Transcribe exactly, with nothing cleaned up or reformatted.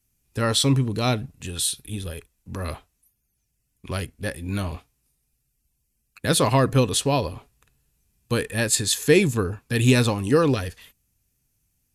There are some people God just, he's like, bruh, like that. No, that's a hard pill to swallow, but that's his favor that he has on your life.